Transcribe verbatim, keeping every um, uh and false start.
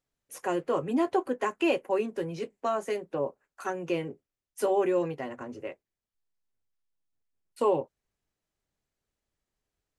使うと、港区だけポイント にじゅっパーセント 還元増量みたいな感じで。そう。